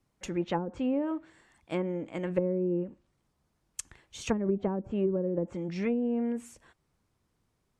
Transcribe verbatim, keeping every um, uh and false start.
to reach out to you in, in a very, she's trying to reach out to you, whether that's in dreams